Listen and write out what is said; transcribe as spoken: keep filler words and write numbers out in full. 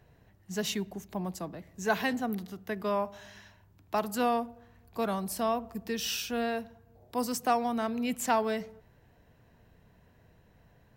zasiłków pomocowych. Zachęcam do tego bardzo gorąco, gdyż pozostało nam niecały